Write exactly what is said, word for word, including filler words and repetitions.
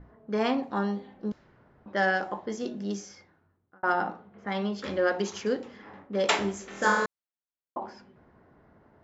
Then on the opposite this uh, signage and the rubbish chute, there is some box.